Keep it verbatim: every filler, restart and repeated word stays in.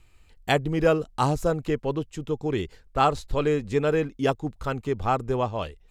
admiral আহসানকে পদচ্যুত করে তার স্থলে জেনারেল ইয়াকুব খানকে ভার দেওয়া হয়